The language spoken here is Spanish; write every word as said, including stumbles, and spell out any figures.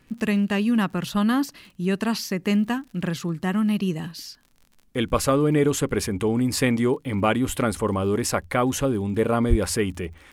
treinta y una personas y otras setenta resultaron heridas. El pasado enero se presentó un incendio en varios transformadores a causa de un derrame de aceite,